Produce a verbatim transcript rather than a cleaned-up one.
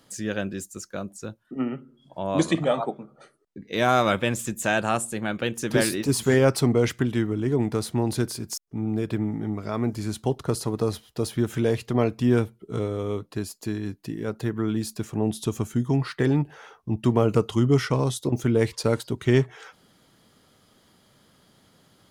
faszinierend ist, das Ganze. Mhm. Uh, Müsste ich mir angucken. Ja, weil wenn es die Zeit hast, ich meine, prinzipiell das, ist... Das wäre ja zum Beispiel die Überlegung, dass wir uns jetzt, jetzt nicht im, im Rahmen dieses Podcasts, aber dass, dass wir vielleicht einmal dir äh, das, die, die Airtable-Liste von uns zur Verfügung stellen und du mal da drüber schaust und vielleicht sagst, okay,